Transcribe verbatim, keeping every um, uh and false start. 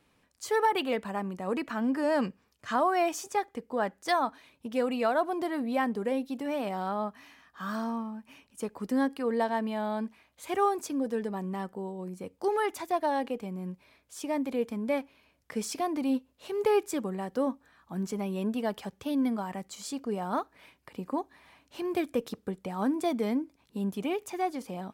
출발이길 바랍니다. 우리 방금 가오의 시작 듣고 왔죠? 이게 우리 여러분들을 위한 노래이기도 해요. 아우, 이제 고등학교 올라가면 새로운 친구들도 만나고 이제 꿈을 찾아가게 되는 시간들일 텐데 그 시간들이 힘들지 몰라도 언제나 옌디가 곁에 있는 거 알아주시고요. 그리고 힘들 때 기쁠 때 언제든 옌디를 찾아주세요.